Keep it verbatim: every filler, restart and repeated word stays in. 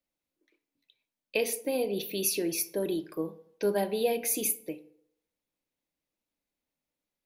Este edificio histórico todavía existe.